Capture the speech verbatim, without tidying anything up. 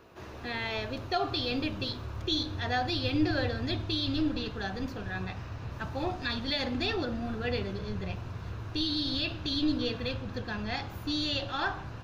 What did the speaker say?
Without end D D அதாவது end word வந்து டீன்னு முடியக்கூடாதுன்னு சொல்கிறாங்க. அப்போது நான் இதில் இருந்தே ஒரு மூணு வேர்டு எழுது எழுதுகிறேன். டிஇஏ டி நீங்கள் ஏற்கனவே கொடுத்துருக்காங்க. சிஏஆர்